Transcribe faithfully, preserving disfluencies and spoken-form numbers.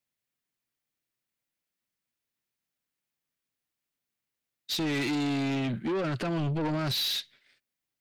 Sí, y, y bueno, estamos un poco más